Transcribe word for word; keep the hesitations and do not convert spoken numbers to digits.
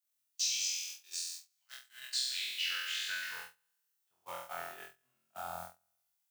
Jesus, it's made Church Central to what I did. Uh,